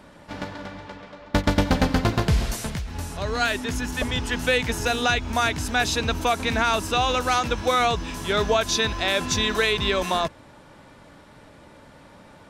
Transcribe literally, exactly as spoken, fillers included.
Alright, this is Dimitri Vegas and Like Mike smashing the fucking house all around the world. You're watching F G Radio, mom.